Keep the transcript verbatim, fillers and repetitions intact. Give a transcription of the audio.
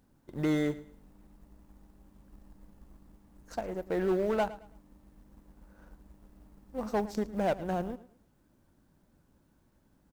ดีใครจะไปรู้ล่ะว่าเขาคิดแบบนั้น